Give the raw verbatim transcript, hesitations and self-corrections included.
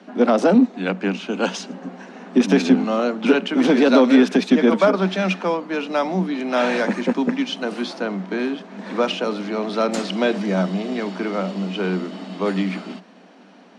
Wy razem? Ja pierwszy raz. Jesteście no, rzeczywiście wywiadowi, jesteście pierwsi. Bardzo ciężko, wiesz, namówić na jakieś publiczne występy, zwłaszcza związane z mediami. Nie ukrywam, że woli